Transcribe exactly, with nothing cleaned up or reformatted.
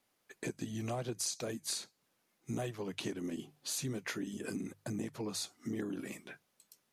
at the United States Naval Academy Cemetery in Annapolis, Maryland.